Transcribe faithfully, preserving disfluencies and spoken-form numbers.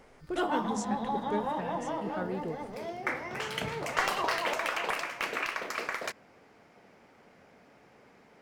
Putting on his hat with both hands, he hurried off.